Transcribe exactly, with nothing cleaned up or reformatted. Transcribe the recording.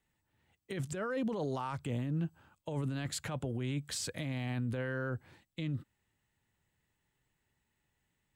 if they're able to lock in over the next couple weeks and they're in